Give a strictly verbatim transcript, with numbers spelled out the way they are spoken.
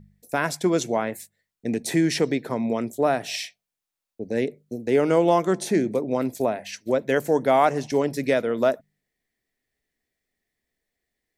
fast to his wife, and the two shall become one flesh. So they, they are no longer two, but one flesh. What therefore God has joined together, let